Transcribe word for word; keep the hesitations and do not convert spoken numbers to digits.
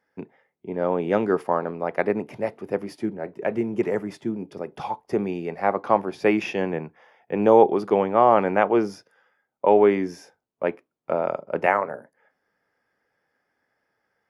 you know, a younger Farnham, like I didn't connect with every student. I, I didn't get every student to like talk to me and have a conversation and, and know what was going on. And that was always like uh, a downer.